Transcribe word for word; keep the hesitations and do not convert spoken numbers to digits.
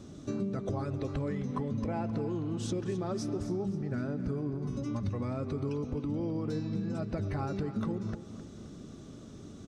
Da quando t'ho incontrato sono rimasto fulminato, m'han trovato dopo due ore attaccato e con